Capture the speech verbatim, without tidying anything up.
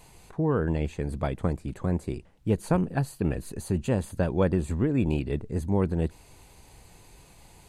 poorer nations by twenty twenty. Yet some estimates suggest that what is really needed is more than a